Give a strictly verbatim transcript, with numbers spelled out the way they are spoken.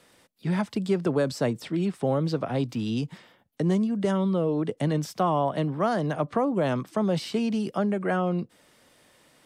You have to give the website three forms of I D, and then you download and install and run a program from a shady underground